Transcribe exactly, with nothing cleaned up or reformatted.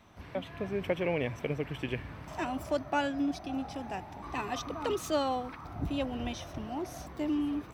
Așa se face România, sperăm să câștige. Da, în fotbal nu știi niciodată. Da, așteptăm să fie un meci frumos. Suntem